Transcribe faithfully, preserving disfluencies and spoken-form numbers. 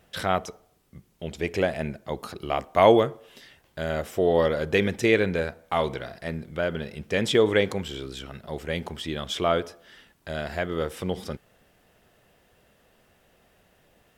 gaat ontwikkelen en ook laat bouwen uh, voor dementerende ouderen. En we hebben een intentieovereenkomst, dus dat is een overeenkomst die je dan sluit, uh, hebben we vanochtend